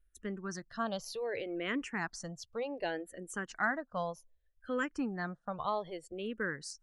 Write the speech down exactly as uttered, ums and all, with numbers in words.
husband was a connoisseur in man traps and spring guns and such articles, collecting them from all his neighbors.